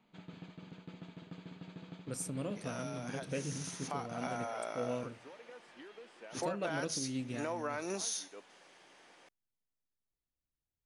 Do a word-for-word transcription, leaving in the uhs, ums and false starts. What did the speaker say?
بس مراته يا عم، مراته بعتت نفسه وعملت حوار. Four يطلق مراته bats, ويجي يا no عم. runs.